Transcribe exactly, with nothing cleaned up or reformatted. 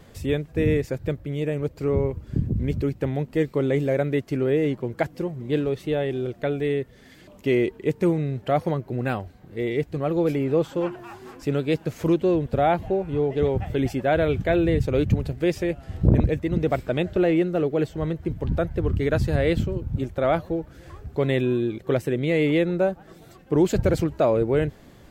presidente Sebastián Piñera y nuestro ministro Cristian Monker con la Isla Grande de Chiloé y con Castro, bien lo decía el alcalde, que este es un trabajo mancomunado, eh, esto no es algo veleidoso, sino que esto es fruto de un trabajo. Yo quiero felicitar al alcalde, se lo he dicho muchas veces, él tiene un departamento de la vivienda, lo cual es sumamente importante porque gracias a eso y el trabajo con, el, con la Seremía de Vivienda produce este resultado de poder